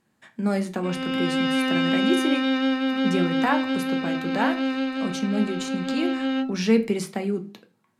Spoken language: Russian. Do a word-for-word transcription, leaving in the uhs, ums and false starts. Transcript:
Но из-за того, что прессинг со стороны родителей, делай так, поступай туда, очень многие ученики уже перестают